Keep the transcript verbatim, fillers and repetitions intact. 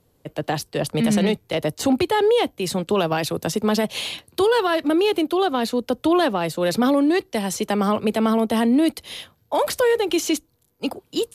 että tästä työstä, mitä mm-hmm. sä nyt teet. Että sun pitää miettiä sun tulevaisuutta. Sitten mä, se, tuleva- mä mietin tulevaisuutta tulevaisuudessa. Mä haluan nyt tehdä sitä, mä halu- mitä mä haluan tehdä nyt. Onko toi jotenkin siis niin kuin it,